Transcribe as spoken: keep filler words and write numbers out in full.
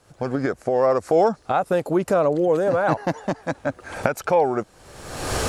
What did we get, four out of four? I think we kind of wore them out. That's called